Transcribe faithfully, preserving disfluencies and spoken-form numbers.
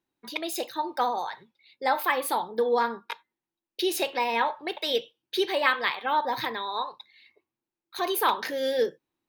ที่ไม่เช็กห้องก่อน แล้วไฟ สอง ดวง พี่เช็กแล้วไม่ติด พี่พยายามหลายรอบแล้วค่ะน้อง ข้อที่ สอง คือ